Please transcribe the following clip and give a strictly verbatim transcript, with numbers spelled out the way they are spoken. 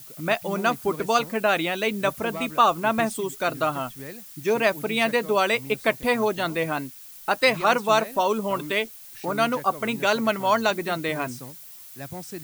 ਮੈਂ ਉਹਨਾਂ ਫੁੱਟਬਾਲ ਖਿਡਾਰੀਆਂ ਲਈ ਨਫ਼ਰਤ ਦੀ ਭਾਵਨਾ ਮਹਿਸੂਸ ਕਰਦਾ ਹਾਂ ਜੋ ਰੈਫਰੀਆਂ ਦੇ ਦੁਆਲੇ ਇਕੱਠੇ ਹੋ ਜਾਂਦੇ ਹਨ ਅਤੇ ਹਰ ਵਾਰ ਫਾਉਲ ਹੋਣ ਤੇ ਉਹਨਾਂ ਨੂੰ ਆਪਣੀ ਗੱਲ ਮਨਵਾਉਣ ਲੱਗ ਜਾਂਦੇ ਹਨ।